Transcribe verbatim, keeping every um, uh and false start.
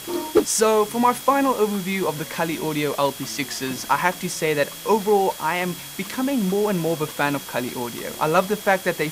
So for my final overview of the Kali Audio L P sixes, I have to say that overall I am becoming more and more of a fan of Kali Audio. I love the fact that they